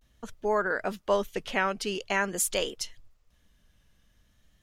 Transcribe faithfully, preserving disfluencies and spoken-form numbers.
border of both the county and the state.